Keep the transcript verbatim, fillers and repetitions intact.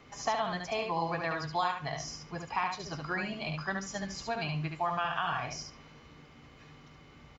sat on a table where there was blackness, with patches of green and crimson swimming before my eyes.